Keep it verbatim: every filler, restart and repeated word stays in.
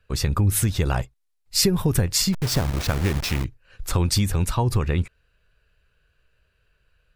有限公司以来，先后在七个项目上任职，从基层操作人员